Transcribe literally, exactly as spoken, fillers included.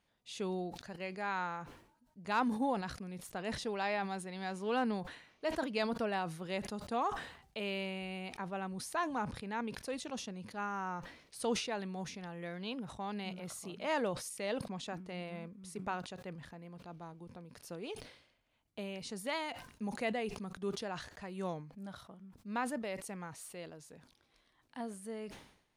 שהוא כרגע, גם הוא, אנחנו נצטרך שאולי המאזינים יעזרו לנו לתרגם אותו, לעברת אותו, אבל המושג מהבחינה המקצועית שלו שנקרא Social Emotional Learning, נכון? אס אי אל או סל, כמו שאת סיפרת שאתם מכנים אותה בהגות המקצועית, שזה מוקד ההתמקדות שלך כיום. נכון. מה זה בעצם הסל הזה? אז